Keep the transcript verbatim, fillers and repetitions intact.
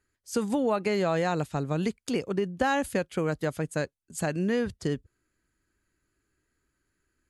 så vågar jag i alla fall vara lycklig. Och det är därför jag tror att jag faktiskt så här, nu typ